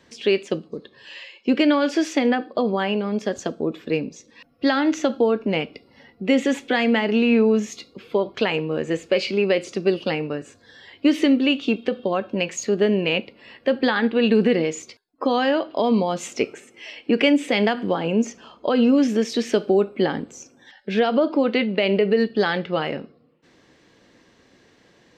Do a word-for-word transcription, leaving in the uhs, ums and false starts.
straight support. You can also send up a vine on such support frames. Plant support net. This is primarily used for climbers, especially vegetable climbers. You simply keep the pot next to the net. The plant will do the rest. Coir or moss sticks. You can send up vines or use this to support plants. Rubber coated bendable plant wire.